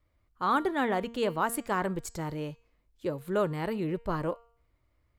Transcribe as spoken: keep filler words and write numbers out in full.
ஆண்டு நாள் அறிக்கைய வாசிக்க ஆரம்பிச்சுட்டாரே, எவ்ளோ நேரம் இழுப்பாரோ?